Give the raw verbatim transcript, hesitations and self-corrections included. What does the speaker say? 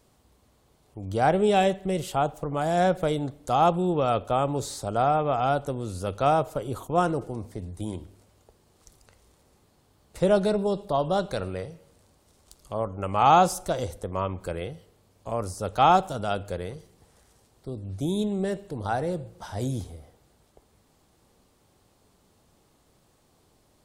ग्यारहवीं आयत में इरशाद फरमाया है फ़इन ताबू व अक़ामुस्सला व आतवुज़्ज़का फ़इख़्वानुकुम फ़िद्दीन। फिर अगर वो तौबा कर लें और नमाज का एहतमाम करें और ज़कात अदा करें तो दीन में तुम्हारे भाई हैं।